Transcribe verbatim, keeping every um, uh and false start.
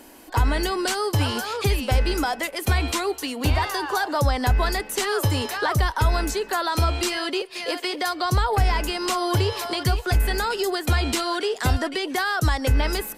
I'm a new movie. His baby mother is my groupie. We got the club going up on a Tuesday. Like a O M G girl, I'm a beauty. If it don't go my way, I get moody. Nigga flexing on you is my duty. I'm the big dog, my nickname is